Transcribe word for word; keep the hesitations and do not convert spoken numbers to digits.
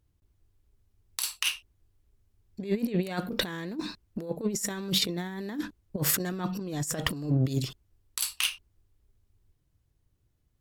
bibiri byakutaano bw'okubisaamu kinaana ofuna makumi asatu mu bbiri.